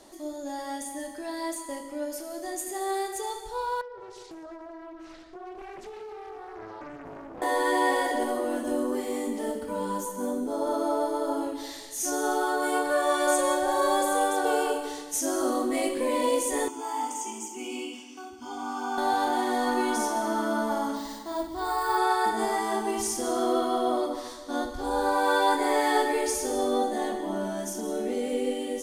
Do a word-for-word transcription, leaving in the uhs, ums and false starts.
Full as the grass that grows o'er the sands upon the shore, and o'er the wind across the moor. So may grace and blessings be, so may grace and blessings be upon every soul, upon every soul, upon every soul that was or is.